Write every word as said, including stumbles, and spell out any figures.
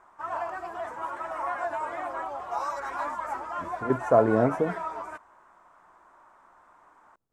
Aliança.